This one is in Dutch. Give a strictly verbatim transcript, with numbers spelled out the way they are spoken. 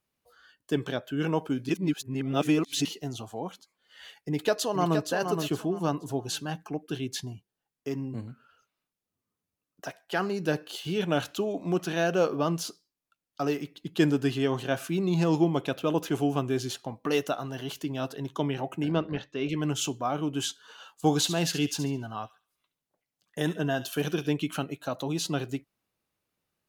temperaturen op uw dit, neem dat veel op zich, enzovoort. En ik had zo na een tijd het gevoel van, volgens mij klopt er iets niet. En mm-hmm. dat kan niet dat ik hier naartoe moet rijden, want allee, ik, ik kende de geografie niet heel goed, maar ik had wel het gevoel van, deze is compleet de andere richting uit. En ik kom hier ook niemand meer tegen met een Subaru, dus volgens mij is er iets niet in de haak. En een eind verder denk ik van, ik ga toch eens naar die